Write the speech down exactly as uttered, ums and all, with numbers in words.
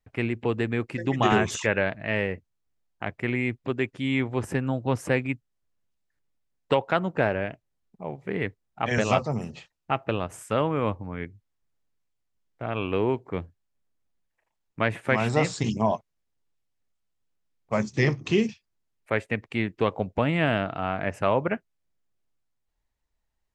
aquele poder meio que do Semideus. máscara, é aquele poder que você não consegue tocar no cara. Ao ver, apela... Exatamente. apelação, meu amigo, tá louco. Mas faz Mas tempo, assim, ó, faz tempo que faz tempo que tu acompanha a- essa obra?